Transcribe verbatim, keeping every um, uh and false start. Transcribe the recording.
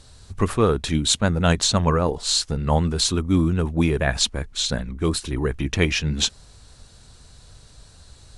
preferred to spend the night somewhere else than on this lagoon of weird aspects and ghostly reputations.